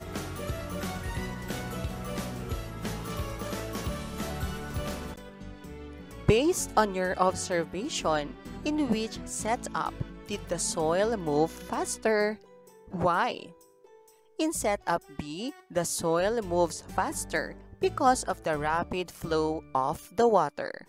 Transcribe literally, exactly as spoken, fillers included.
Based on your observation, in which setup did the soil move faster? Why? In setup B, the soil moves faster because of the rapid flow of the water.